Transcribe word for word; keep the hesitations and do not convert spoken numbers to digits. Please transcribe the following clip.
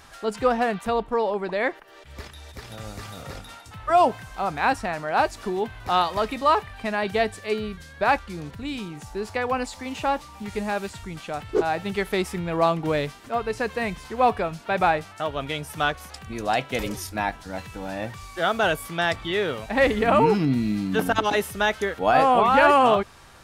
Let's go ahead and Telepearl over there. Uh-huh. Bro, oh, Mass Hammer. That's cool. Uh, Lucky Block, can I get a vacuum, please? Does this guy want a screenshot? You can have a screenshot. Uh, I think you're facing the wrong way. Oh, they said thanks. You're welcome. Bye-bye. Help, I'm getting smacked. You like getting smacked direct away. Sure, I'm about to smack you. Hey, yo. Mm. Just how I smack your... What? Oh, what? yo.